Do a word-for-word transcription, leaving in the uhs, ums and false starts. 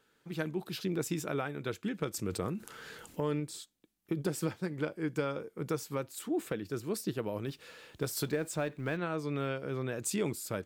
habe ich ein Buch geschrieben, das hieß Allein unter Spielplatzmüttern. Und das war dann da, das war zufällig, das wusste ich aber auch nicht, dass zu der Zeit Männer so eine, so eine Erziehungszeit